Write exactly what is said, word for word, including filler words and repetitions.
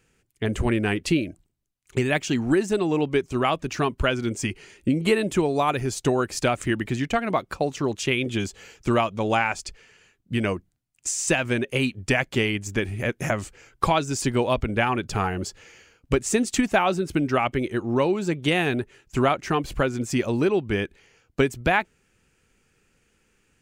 and twenty nineteen. It had actually risen a little bit throughout the Trump presidency. You can get into a lot of historic stuff here because you're talking about cultural changes throughout the last, you know, seven, eight decades that ha- have caused this to go up and down at times. But since two thousand, it's been dropping. It rose again throughout Trump's presidency a little bit, but it's back